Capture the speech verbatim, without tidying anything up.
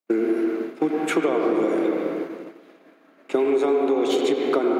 보출하고요. 경상도 시집간